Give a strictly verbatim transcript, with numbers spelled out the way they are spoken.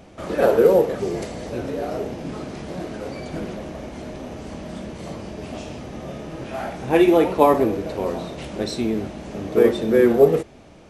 Yeah, they're all cool. How do you like carbon guitars? I see you endorsing them. They're wonderful.